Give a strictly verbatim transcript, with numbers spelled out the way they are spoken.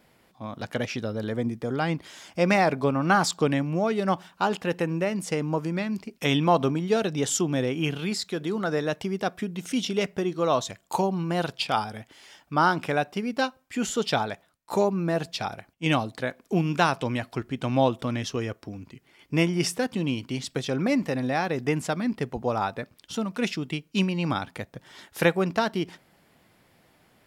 la crescita delle vendite online, emergono, nascono e muoiono altre tendenze e movimenti e il modo migliore di assumere il rischio di una delle attività più difficili e pericolose, commerciare, ma anche l'attività più sociale, commerciare. Inoltre, un dato mi ha colpito molto nei suoi appunti. Negli Stati Uniti, specialmente nelle aree densamente popolate, sono cresciuti i mini market, frequentati